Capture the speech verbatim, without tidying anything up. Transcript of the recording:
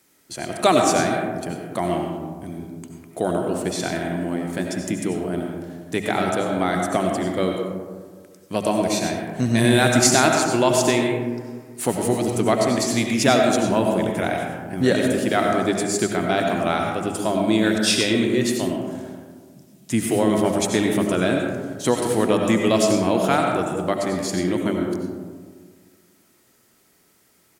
zijn. Dat kan het zijn. Het kan een corner office zijn, een mooie fancy titel en een dikke auto. Maar het kan natuurlijk ook wat anders zijn. Mm-hmm. En inderdaad, die statusbelasting voor bijvoorbeeld de tabaksindustrie, die zou dus omhoog willen krijgen. En wellicht ja. dat je daar met dit soort stuk aan bij kan dragen. Dat het gewoon meer shamen is van die vormen van verspilling van talent. Zorg ervoor dat die belasting omhoog gaat, dat de tabaksindustrie nog meer moet